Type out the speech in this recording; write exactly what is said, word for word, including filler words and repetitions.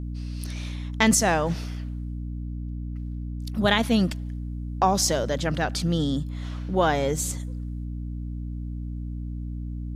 And so what I think also that jumped out to me was